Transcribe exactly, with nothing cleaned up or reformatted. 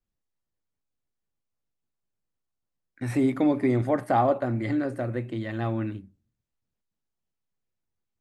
Sí, como que bien forzado también no estar de que ya en la uni.